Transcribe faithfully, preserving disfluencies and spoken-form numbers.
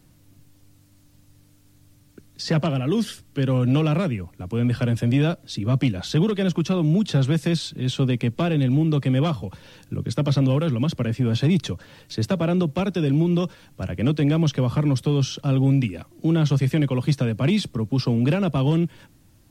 Se apaga la luz, pero no la radio. La pueden dejar encendida si va a pilas. Seguro que han escuchado muchas veces eso de que paren el mundo que me bajo. Lo que está pasando ahora es lo más parecido a ese dicho. Se está parando parte del mundo para que no tengamos que bajarnos todos algún día. Una asociación ecologista de París propuso un gran apagón